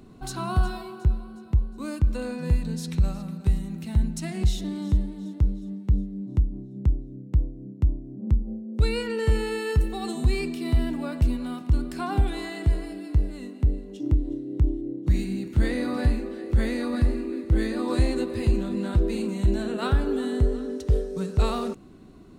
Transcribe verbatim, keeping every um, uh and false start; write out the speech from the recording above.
Time with the latest club incantation. We live for the weekend, working up the courage. We pray away, pray away, pray away the pain of not being in alignment with our